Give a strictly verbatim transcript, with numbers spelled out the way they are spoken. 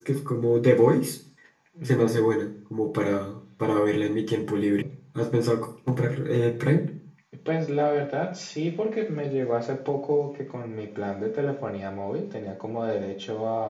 que es como The Voice, se me hace buena, como para, para verla en mi tiempo libre. ¿Has pensado co- comprar eh, Prime? Pues la verdad sí, porque me llegó hace poco que con mi plan de telefonía móvil tenía como derecho a